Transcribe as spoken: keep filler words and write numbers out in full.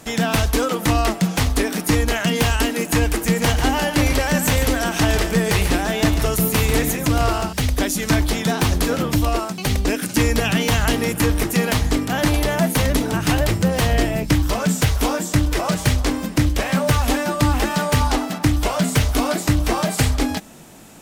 لا ترفع تقتنع يعني تقتنع أني لازم أحبك نهاية قصدي اسمع خشمك لا ترفع تقتنع يعني تقتنع أني لازم أحبك خش خش خش هوا هوا هوا خش خش خش